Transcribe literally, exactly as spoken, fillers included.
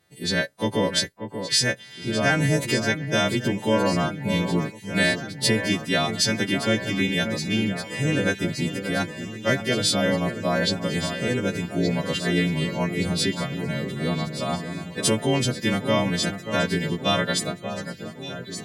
Ja se koko, se, koko, se, tämän hetken se, tää vitun korona, niin kuin ne tsekit ja sen takia kaikki linjat on niin helvetin pitkiä. Kaikkialle saa jonottaa ja sit on ihan helvetin kuuma, koska jengi on ihan sikan, kun ne joutuu jonottaa. Et se on konseptina kaunis, että täytyy niinku tarkastaa.